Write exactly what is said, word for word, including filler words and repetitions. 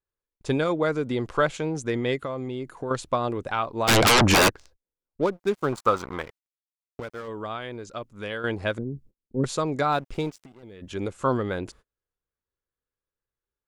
to know whether the impressions they make on me correspond with outlying objects. What difference does it make whether Orion is up there in heaven, or some god paints the image in the firmament?